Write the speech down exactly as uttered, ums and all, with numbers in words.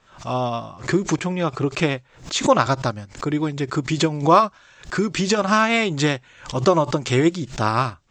어, 교육부총리가 그렇게 치고 나갔다면, 그리고 이제 그 비전과 그 비전 하에 이제 어떤 어떤 계획이 있다.